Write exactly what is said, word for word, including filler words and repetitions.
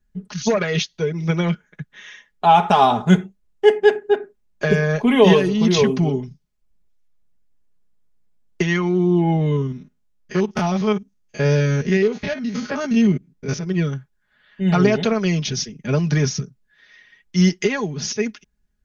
floresta, entendeu? Ah, tá. É, e Curioso, aí, curioso. tipo, eu. Eu tava. É, e aí eu fiquei amigo, ficando amigo dessa menina. Uhum. Aleatoriamente, assim. Era a Andressa. E eu sempre.